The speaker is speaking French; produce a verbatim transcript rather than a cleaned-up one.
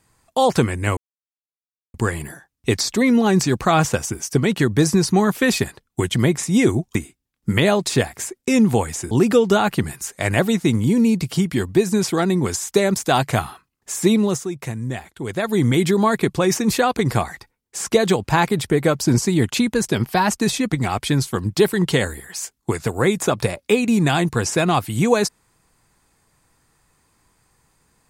Ultimate no-brainer. It streamlines your processes to make your business more efficient, which makes you the mail checks, invoices, legal documents, and everything you need to keep your business running with Stamps dot com. Seamlessly connect with every major marketplace and shopping cart. Schedule package pickups and see your cheapest and fastest shipping options from different carriers, with rates up to eighty-nine percent off U S